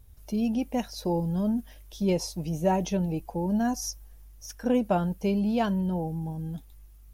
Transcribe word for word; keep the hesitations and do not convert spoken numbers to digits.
Mortigi personon, kies vizaĝon li konas, skribante lian nomon.